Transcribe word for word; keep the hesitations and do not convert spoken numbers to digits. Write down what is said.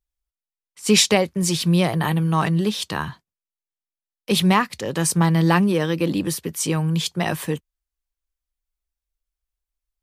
Sie stellten sich mir in einem neuen Licht dar. Ich merkte, dass meine langjährige Liebesbeziehung nicht mehr erfüllt